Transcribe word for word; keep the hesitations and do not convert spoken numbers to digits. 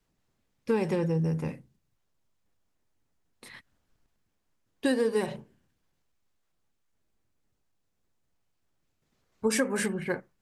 对对对对对对对对，不是不是不是，